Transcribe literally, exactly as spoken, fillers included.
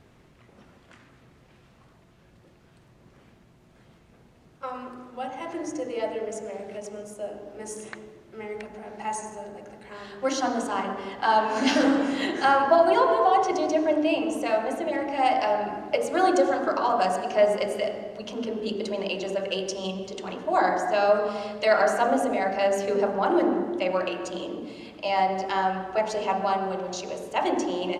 Um, what happens to the other Miss Americas once the Miss America passes the, like, the crown? We're shunned aside. Um, um, well, we all move on to do different things. So Miss America, um, it's really different for all of us because it's that we can compete between the ages of eighteen to twenty-four. So there are some Miss Americas who have won when they were eighteen. And um, we actually had one when, when she was seventeen.